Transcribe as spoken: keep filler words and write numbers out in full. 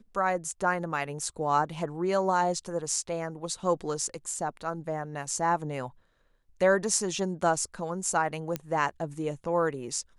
McBride's dynamiting squad had realized that a stand was hopeless except on Van Ness Avenue, their decision thus coinciding with that of the authorities.